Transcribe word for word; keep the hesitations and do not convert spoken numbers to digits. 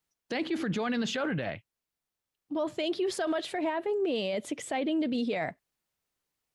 thank you for joining the show today. Well, thank you so much for having me. It's exciting to be here.